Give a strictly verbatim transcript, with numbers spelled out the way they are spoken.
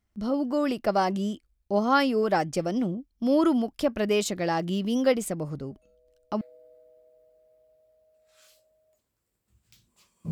ಭೌಗೋಳಿಕವಾಗಿ Ohio ರಾಜ್ಯವನ್ನು ಮೂರು ಮುಖ್ಯ ಪ್ರದೇಶಗಳಾಗಿ ವಿಂಗಡಿಸಬಹುದು. ಅವು